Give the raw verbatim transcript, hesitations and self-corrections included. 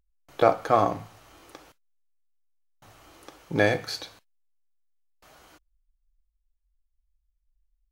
dot com. Next.